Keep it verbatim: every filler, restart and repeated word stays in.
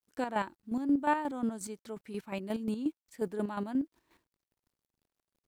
कारा मोन बा रणजी ट्रफी फाइनालनि सोद्रोमामोन।